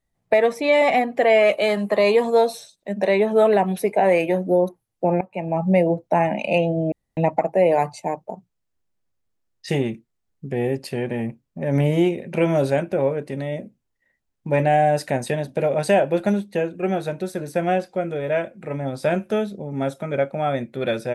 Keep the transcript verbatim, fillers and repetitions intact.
Pero sí, eh, entre, entre ellos dos, entre ellos dos, la música de ellos dos son las que más me gustan en, en la parte de bachata. Sí, ve, chévere. A mí, Romeo Santos, obvio, tiene buenas canciones, pero, o sea, vos cuando escuchás Romeo Santos, ¿te gusta más cuando era Romeo Santos o más cuando era como Aventura?